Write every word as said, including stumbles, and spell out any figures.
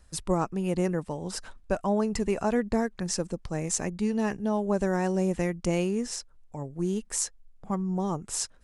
brought me at intervals, but owing to the utter darkness of the place, I do not know whether I lay there days, or weeks, or months,